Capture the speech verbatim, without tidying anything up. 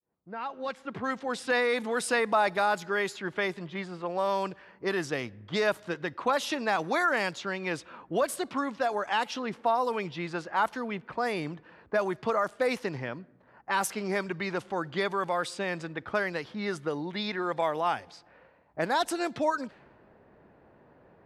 Not what's the proof we're saved. We're saved by God's grace through faith in Jesus alone. It is a gift. The question that we're answering is, what's the proof that we're actually following Jesus after we've claimed that we've put our faith in him, asking him to be the forgiver of our sins and declaring that he is the leader of our lives? And that's an important